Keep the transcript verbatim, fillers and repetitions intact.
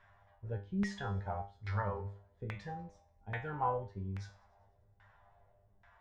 The Keystone Cops drove Phaetons, either Model Ts